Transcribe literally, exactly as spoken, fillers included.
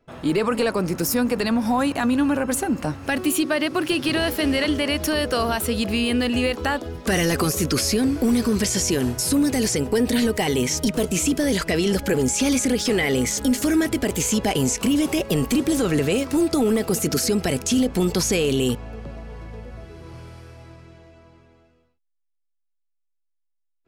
Iré porque la Constitución que tenemos hoy a mí no me representa. Participaré porque quiero defender el derecho de todos a seguir viviendo en libertad. Para la Constitución, una conversación. Súmate a los encuentros locales y participa de los cabildos provinciales y regionales. Infórmate, participa e inscríbete en doble u doble u doble u punto una constitución para chile punto c l.